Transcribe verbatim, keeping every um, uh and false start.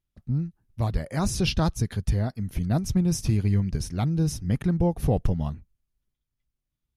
war der erste Staatssekretär im Finanzministerium des Landes Mecklenburg-Vorpommern.